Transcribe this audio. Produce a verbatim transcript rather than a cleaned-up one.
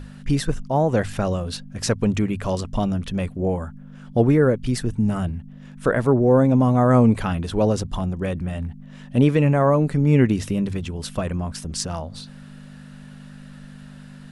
peace with all their fellows, except when duty calls upon them to make war, while we are at peace with none, forever warring among our own kind as well as upon the red men, and even in our own communities the individuals fight amongst themselves.